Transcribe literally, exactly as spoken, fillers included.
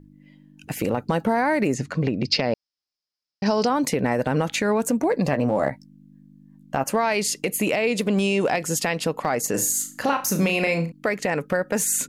I feel like my priorities have completely changed. I hold on to now that I'm not sure what's important anymore. That's right, it's the age of a new existential crisis. Collapse of meaning, breakdown of purpose.